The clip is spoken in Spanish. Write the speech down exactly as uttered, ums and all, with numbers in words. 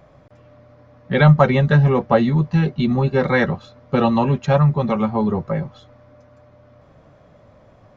Eran parientes de los paiute y muy guerreros, pero no lucharon contra los europeos.